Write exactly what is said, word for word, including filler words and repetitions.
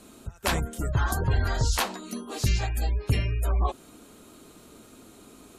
Thank you. How can I show you? Wish I could get the whole